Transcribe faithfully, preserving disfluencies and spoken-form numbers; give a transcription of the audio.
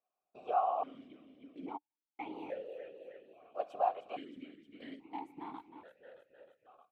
Yo, what you have to do? That's not.